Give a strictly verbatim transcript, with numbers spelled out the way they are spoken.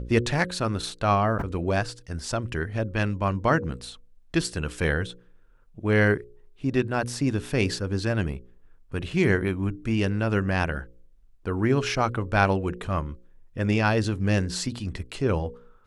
The attacks on the Star of the West and Sumter had been bombardments, distant affairs, where he did not see the face of his enemy. But here it would be another matter. The real shock of battle would come, and the eyes of men seeking to kill